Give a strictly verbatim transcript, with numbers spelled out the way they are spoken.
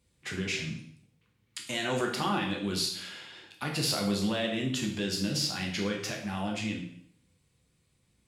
tradition. And over time, it was, I just, I was led into business. I enjoyed technology and